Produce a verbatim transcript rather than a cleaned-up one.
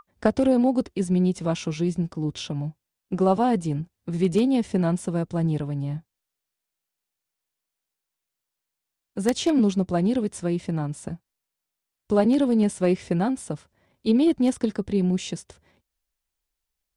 которые могут изменить вашу жизнь к лучшему. Глава один. Введение в финансовое планирование. Зачем нужно планировать свои финансы? Планирование своих финансов имеет несколько преимуществ